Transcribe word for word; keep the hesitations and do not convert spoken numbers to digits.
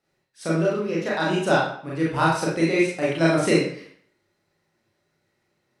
समजा तुम्ही याच्या आधीचा म्हणजे भाग सत्तेचाळीस ऐकला नसेल